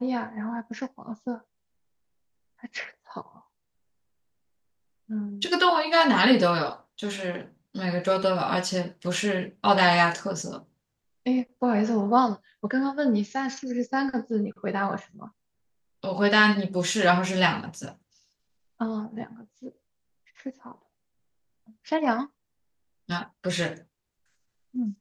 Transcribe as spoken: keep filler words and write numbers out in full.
哎呀，然后还不是黄色，还吃草。嗯，这个动物应该哪里都有，就是每个州都有，而且不是澳大利亚特色。哎，不好意思，我忘了，我刚刚问你三是不是三个字，你回答我什么？我回答你不是，然后是两个字。嗯，两个字，吃草的山羊。啊，不是。嗯。